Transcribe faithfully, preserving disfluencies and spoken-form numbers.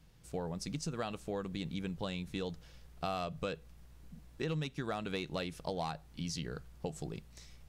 four. Once it gets to the round of four, it'll be an even playing field, uh, but it'll make your round of eight life a lot easier, hopefully.